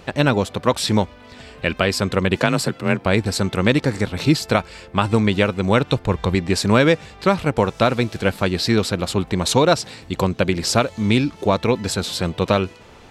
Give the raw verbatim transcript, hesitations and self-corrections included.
en agosto próximo. El país centroamericano es el primer país de Centroamérica que registra más de un millar de muertos por covid diecinueve, tras reportar veintitrés fallecidos en las últimas horas y contabilizar mil cuatro decesos en total.